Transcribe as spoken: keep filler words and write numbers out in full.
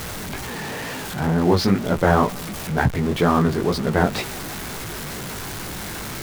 Uh, it wasn't about napping the jhanas, it wasn't about